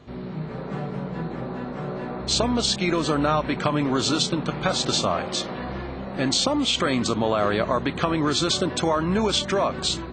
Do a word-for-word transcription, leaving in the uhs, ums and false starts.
Some mosquitoes are now becoming resistant to pesticides, and some strains of malaria are becoming resistant to our newest drugs.